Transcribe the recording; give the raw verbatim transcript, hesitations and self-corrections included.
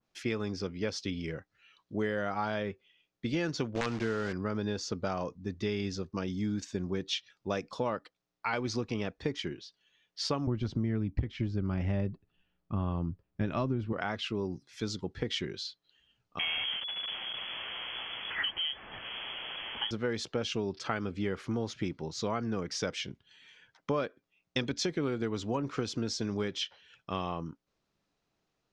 feelings of yesteryear, where I began to wonder and reminisce about the days of my youth in which, like Clark, I was looking at pictures. Some were just merely pictures in my head, um, and others were actual physical pictures. Um, it's a very special time of year for most people, so I'm no exception. But in particular, there was one Christmas in which um,